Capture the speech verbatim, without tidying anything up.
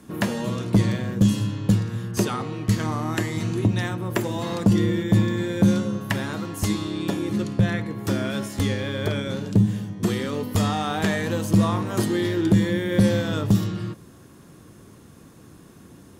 forget. Some kind we never forgive. Haven't seen the back of us yet. We'll fight as long as we live.